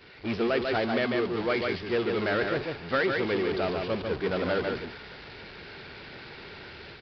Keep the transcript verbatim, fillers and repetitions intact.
He's a lifetime member of the Writers Guild of America. Very familiar with Donald Trump, has been on American